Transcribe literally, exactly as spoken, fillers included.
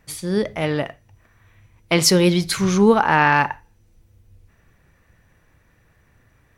Si elle, elle se réduit toujours à